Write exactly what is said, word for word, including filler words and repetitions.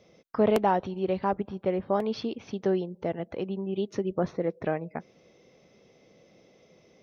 Corredati di recapiti telefonici, sito internet ed indirizzo di posta elettronica.